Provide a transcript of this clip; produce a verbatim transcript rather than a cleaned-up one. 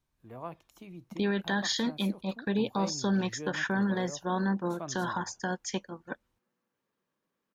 The reduction in equity also makes the firm less vulnerable to a hostile takeover.